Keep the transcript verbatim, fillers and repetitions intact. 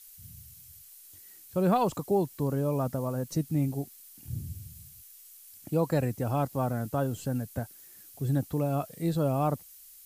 se oli hauska kulttuuri jollain tavalla, että sitten niinku Jokerit ja Hardware tajus sen, että kun sinne tulee isoja art,